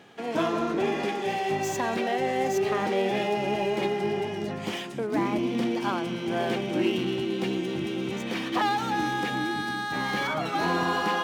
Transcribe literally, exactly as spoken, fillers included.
Coming, summer's coming, riding on the breeze.